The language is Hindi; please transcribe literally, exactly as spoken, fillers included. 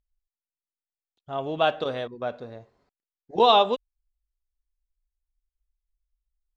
हाँ वो बात तो है, वो बात तो है। वो वो